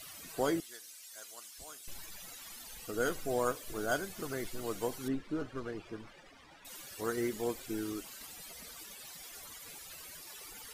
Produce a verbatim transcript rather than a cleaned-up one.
equation at one point. So therefore, with that information, with both of these two information, we're able to